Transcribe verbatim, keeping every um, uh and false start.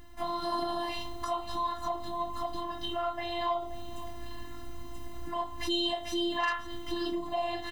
ขอโทษขอโทษขอโทษที่ว่าแมวรถพี่พี่รักพี่ดูแล